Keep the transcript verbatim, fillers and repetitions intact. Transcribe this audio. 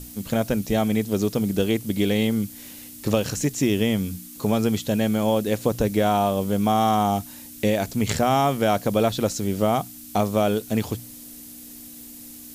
מבחינת הנטייה המינית והזהות המגדרית בגילאים כבר יחסית צעירים. כמובן זה משתנה מאוד איפה אתה גר ומה אה, התמיכה והקבלה של הסביבה, אבל אני חושב